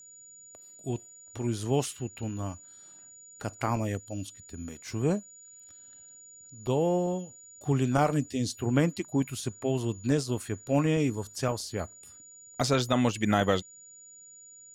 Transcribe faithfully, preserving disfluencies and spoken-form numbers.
от производството на катана, японските мечове, до кулинарните инструменти, които се ползват днес в Япония и в цял свят. Аз сега ще дам, може би, най-важно.